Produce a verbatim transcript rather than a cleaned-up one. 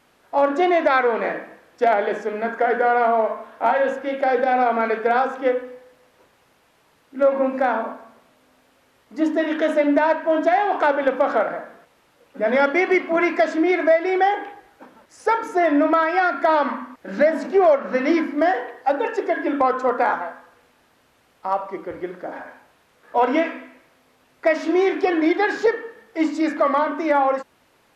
और जिन इदारों ने, चाहे अहले सुन्नत का इदारा हो, आर एस के का इदारा, हमारे द्रास के लोगों का हो, जिस तरीके से इमदाद पहुँचाए वो काबिल फ़ख्र है। यानी अभी भी पूरी कश्मीर वैली में सबसे नुमायां काम रेस्क्यू और रिलीफ में, अगरचे करगिल बहुत छोटा है, आपके करगिल का है। और ये कश्मीर के लीडरशिप इस चीज को मानती है और